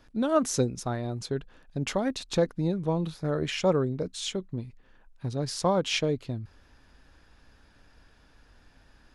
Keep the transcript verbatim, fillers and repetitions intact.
"Nonsense," I answered, and tried to check the involuntary shuddering that shook me, as I saw it shake him.